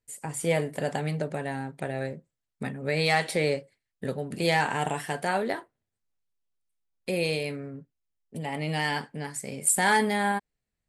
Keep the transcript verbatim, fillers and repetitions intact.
hacía el tratamiento para, para, ve- bueno, V I H, lo cumplía a rajatabla. Eh, la nena nace sana,